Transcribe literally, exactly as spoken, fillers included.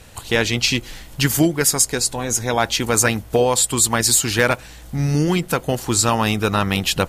porque a gente divulga essas questões relativas a impostos, mas isso gera muita confusão ainda na mente da